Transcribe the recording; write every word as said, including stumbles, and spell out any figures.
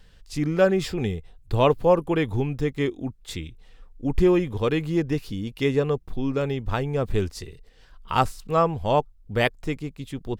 চিল্লানি শুনে ধড়ফড় করে ঘুম থেকে উঠছি, উঠে ঐ ঘরে গিয়ে দেখি কে যেন ফুলদানি ভাইঙা ফেলছে। আসলাম হক ব্যাগ থেকে কিছু